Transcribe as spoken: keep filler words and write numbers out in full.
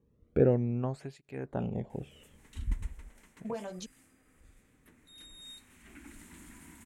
pero no sé si quede tan lejos. Bueno, yo...